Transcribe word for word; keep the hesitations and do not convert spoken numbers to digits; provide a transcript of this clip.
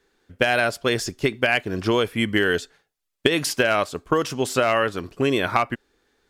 Badass place to kick back and enjoy a few beers. Big stouts, approachable sours, and plenty of hoppy